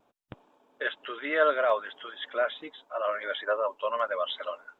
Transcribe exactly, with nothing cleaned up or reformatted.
Estudia el grau d'Estudis Clàssics a la Universitat Autònoma de Barcelona.